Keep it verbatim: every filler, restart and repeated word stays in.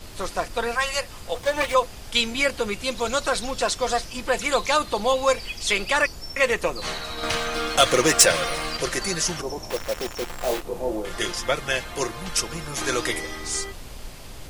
Estos tractores Ryder, o como yo, que invierto mi tiempo en otras muchas cosas y prefiero que Automower se encargue de todo. Aprovecha ahora, porque tienes un robot con Automower de Husqvarna por mucho menos de lo que crees.